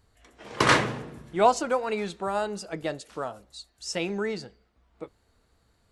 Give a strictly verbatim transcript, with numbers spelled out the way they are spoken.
You also don't want to use bronze against bronze. Same reason.